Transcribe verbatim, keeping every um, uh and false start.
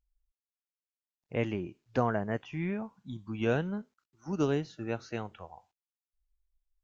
Elle est dans la nature, y bouillonne, voudrait se verser en torrent.